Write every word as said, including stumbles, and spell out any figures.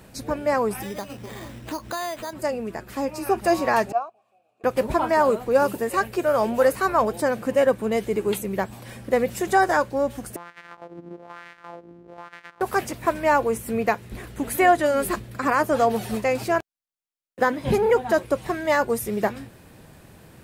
판매하고 있습니다. 덕갈 쌈장입니다. 갈치 속젓이라 하죠. 이렇게 판매하고 있고요. 그다음에 사 킬로그램는 엄물에 사만 오천 원 그대로 보내드리고 있습니다. 그 다음에 추젓하고 북새 똑같이 판매하고 있습니다. 북새우젓은 갈아서 넣으면 굉장히 시원합니다. 그 다음 햇육젓도 판매하고 있습니다.